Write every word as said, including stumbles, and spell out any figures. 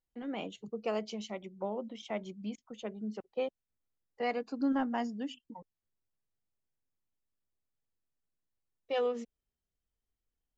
no médico, porque ela tinha chá de boldo, chá de hibisco, chá de não sei o quê. Então era tudo na base do chá. Pelo